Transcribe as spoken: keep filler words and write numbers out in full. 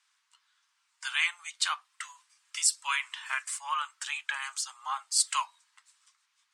The rain which up to this point had fallen three times a month stopped.